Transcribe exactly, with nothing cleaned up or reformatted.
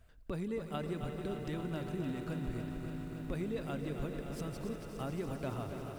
पहिले आर्यभट्ट देवनागरी लेखनभेद पहिले आर्यभट संस्कृत आर्यभटः